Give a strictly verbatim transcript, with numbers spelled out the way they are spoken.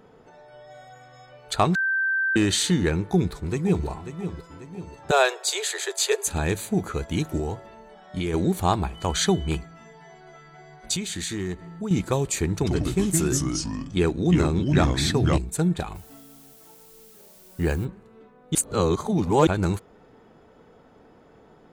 常是世人共同的愿望，但即使是钱财富可敌国，也无法买到寿命；即使是位高权重的天子，也无能让寿命增长。人而后才能